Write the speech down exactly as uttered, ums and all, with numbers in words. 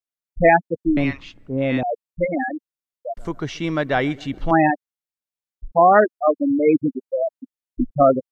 catastrophe in uh, Japan, Fukushima Daiichi plant, part of the major disaster because of